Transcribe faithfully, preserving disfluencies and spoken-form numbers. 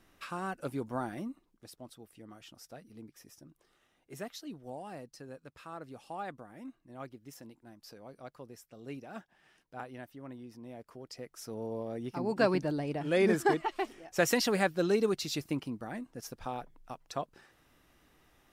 part of your brain responsible for your emotional state, your limbic system, is actually wired to the, the part of your higher brain, and I give this a nickname too. I, I call this the leader, but you know, if you want to use neocortex or you can... I will go with the leader. Leader's good. Yeah. So essentially we have the leader, which is your thinking brain. That's the part up top.